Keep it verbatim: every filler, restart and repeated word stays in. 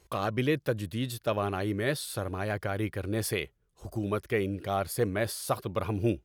قابل تجدید توانائی میں سرمایہ کاری کرنے سے حکومت کے انکار سے میں سخت برہم ہوں۔